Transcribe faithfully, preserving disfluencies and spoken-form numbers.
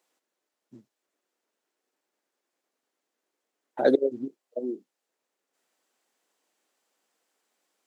إمم. حاجة أوي.